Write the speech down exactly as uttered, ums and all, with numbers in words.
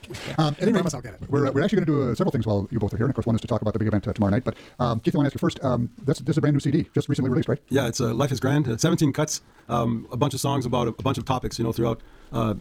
Um, anyway, promise I'll get it. We're, we're actually going to do uh, several things while you both are here. And of course, one is to talk about the big event uh, tomorrow night. But um, Keith, I want to ask you first. Um, this, this is a brand new C D, just recently released, right? Yeah, it's uh, Life is Grand. Uh, seventeen cuts, um, a bunch of songs about a, a bunch of topics, you know, throughout uh,